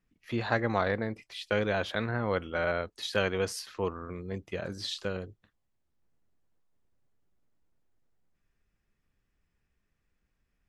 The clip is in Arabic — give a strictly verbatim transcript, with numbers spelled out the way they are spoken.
في حاجة معينة انت بتشتغلي عشانها، ولا بتشتغلي بس فور ان انت عايزة تشتغلي؟